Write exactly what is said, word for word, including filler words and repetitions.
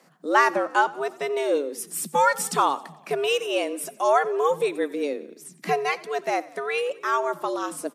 Lather up with the news, sports talk, comedians, or movie reviews. Connect with that three-hour philosophy